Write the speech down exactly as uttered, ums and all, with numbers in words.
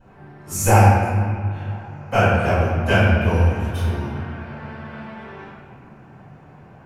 زن بر لب دندان تو.